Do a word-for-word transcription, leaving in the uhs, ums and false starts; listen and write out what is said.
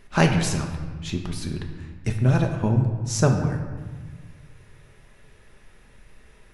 Hide yourself, she pursued. If not at home, somewhere.